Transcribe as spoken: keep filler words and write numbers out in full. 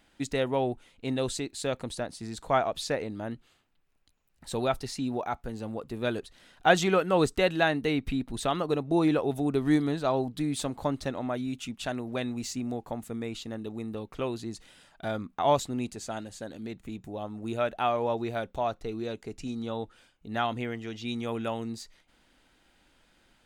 their role in those circumstances is quite upsetting, man. So we have to see what happens and what develops. As you lot know, it's deadline day, people. So I'm not going to bore you lot with all the rumours. I'll do some content on my YouTube channel when we see more confirmation and the window closes. Um, Arsenal need to sign a centre mid, people. Um, we heard Aouar, we heard Partey, we heard Coutinho. Now I'm hearing Jorginho loans.